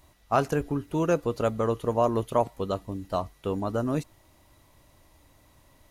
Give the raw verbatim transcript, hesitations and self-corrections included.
Altre culture potrebbero trovarlo troppo da contatto, ma da noi